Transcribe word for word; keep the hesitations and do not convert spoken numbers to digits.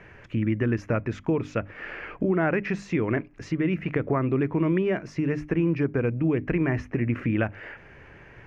dell'estate scorsa. Una recessione si verifica quando l'economia si restringe per due trimestri di fila.